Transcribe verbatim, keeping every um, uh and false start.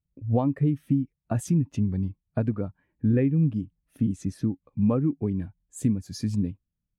ꯋꯥꯡꯈꯩ ꯐꯤ ꯑꯁꯤꯅꯆꯤꯡꯕꯅꯤ꯫ ꯑꯗꯨꯒ ꯂꯩꯔꯨꯝꯒꯤ ꯐꯤꯁꯤꯁꯨ ꯃꯔꯨꯑꯣꯏꯅ ꯁꯤꯃꯁꯨ ꯁꯤꯖꯤꯟꯅꯩ꯫